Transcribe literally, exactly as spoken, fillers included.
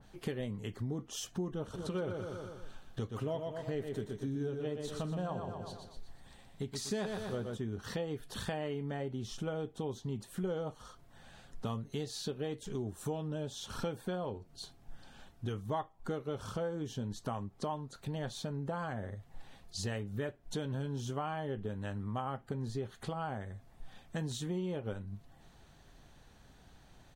Kring, ik moet spoedig terug. De klok heeft het uur reeds gemeld. Ik zeg het u, geeft gij mij die sleutels niet vlug, dan is reeds uw vonnis geveld. De wakkere geuzen staan tandknersen daar. Zij wetten hun zwaarden en maken zich klaar en zweren